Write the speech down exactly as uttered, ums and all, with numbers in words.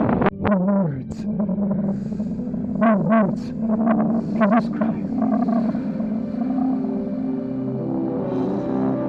My words. My words can describe.